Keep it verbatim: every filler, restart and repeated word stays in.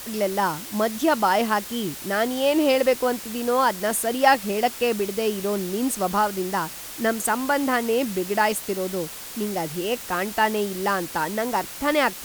ಇಲ್ಲೆಲ್ಲ ಮಧ್ಯ ಬಾಯ್ ಹಾಕಿ ನಾನ್ ಏನ್ ಹೇಳ್ಬೇಕು ಅಂತಿದೀನೋ ಅದ್ನ ಸರ್ಯಾಗ್ ಹೇಳಕ್ಕೆ ಬಿಡ್ದೇ ಇರೋ ನಿನ್ ಸ್ವಭಾವದಿಂದ ನಮ್ ಸಂಬಂಧನೇ ಬಿಗಡಾಯಿಸ್ತಿರೋದು ನಿಂಗ್ ಅದ್ಹೇಗ್ ಕಾಣ್ತಾನೇ ಇಲ್ಲ ಅಂತ ನಂಗ್ ಅರ್ಥನೇ ಆಗ್ತಿಲ್ಲ.